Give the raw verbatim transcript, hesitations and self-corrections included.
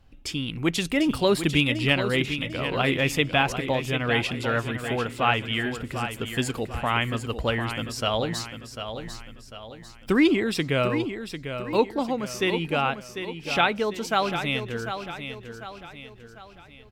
which is getting close to being a generation ago. I, I say basketball generations are every four to five years because it's the physical prime of the players themselves. Three years ago, Oklahoma City got Shai Gilgeous-Alexander,